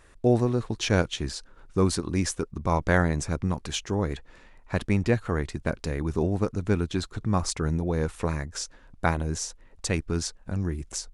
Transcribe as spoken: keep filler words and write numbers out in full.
All the little churches, those at least that the barbarians had not destroyed, had been decorated that day with all that the villagers could muster in the way of flags, banners, tapers, and wreaths.